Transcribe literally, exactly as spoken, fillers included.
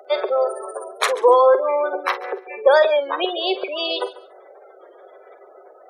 تو تو بارون داره میپیچ